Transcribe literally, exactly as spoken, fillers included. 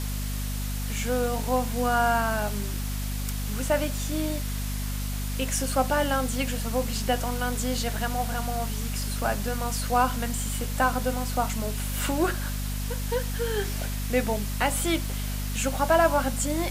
je revois vous savez qui, et que ce soit pas lundi, que je sois pas obligée d'attendre lundi, j'ai vraiment vraiment envie que ce soit demain soir, même si c'est tard demain soir, je m'en fous. Mais bon, ah si, je crois pas l'avoir dit,